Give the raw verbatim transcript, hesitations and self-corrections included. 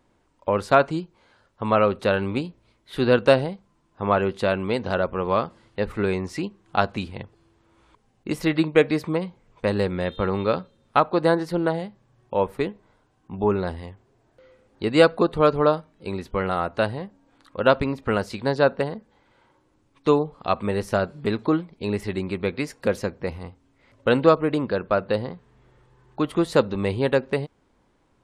और साथ ही हमारा उच्चारण भी सुधरता है, हमारे उच्चारण में धारा प्रवाह या फ्लुएंसी आती है। इस रीडिंग प्रैक्टिस में पहले मैं पढ़ूंगा, आपको ध्यान से सुनना है और फिर बोलना है। यदि आपको थोड़ा थोड़ा इंग्लिश पढ़ना आता है और आप इंग्लिश पढ़ना सीखना चाहते हैं तो आप मेरे साथ बिल्कुल इंग्लिश रीडिंग की प्रैक्टिस कर सकते हैं, परंतु आप रीडिंग कर पाते हैं, कुछ कुछ शब्द में ही अटकते हैं।